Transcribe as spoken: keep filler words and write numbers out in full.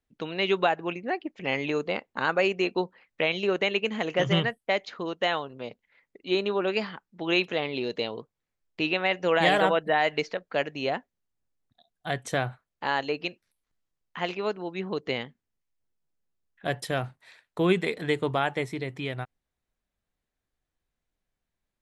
तुमने जो बात बोली थी ना कि फ्रेंडली होते हैं, हाँ भाई देखो, फ्रेंडली होते हैं लेकिन हल्का सा है ना टच होता है उनमें। ये नहीं बोलोगे हाँ, पूरे ही फ्रेंडली होते हैं वो। ठीक है, मैं थोड़ा यार हल्का आप। बहुत ज्यादा डिस्टर्ब कर दिया। अच्छा। हाँ लेकिन हल्के बहुत वो भी होते हैं। अच्छा। कोई दे, देखो बात ऐसी रहती है ना